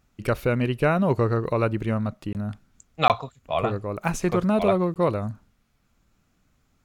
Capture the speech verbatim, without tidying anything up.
Caffè americano o Coca-Cola di prima mattina? No, Coca-Cola. Coca-Cola. Ah, sei Coca-Cola. tornato alla Coca-Cola?